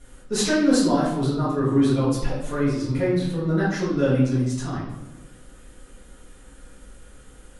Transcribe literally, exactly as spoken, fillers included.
The strenuous life was another of Roosevelt's pet phrases and came from the natural learnings of his time.